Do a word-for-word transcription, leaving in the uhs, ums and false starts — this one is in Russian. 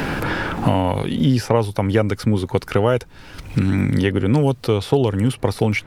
И сразу там Яндекс.Музыку открывает. Я говорю, ну вот Solar News про солнечную